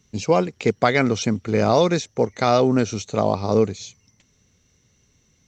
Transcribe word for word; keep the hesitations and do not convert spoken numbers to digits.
mensual que pagan los empleadores por cada uno de sus trabajadores.